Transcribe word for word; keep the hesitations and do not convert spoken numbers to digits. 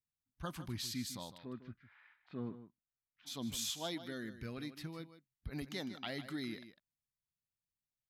preferably sea salt. So, it's, so some slight variability to it. And again, I agree.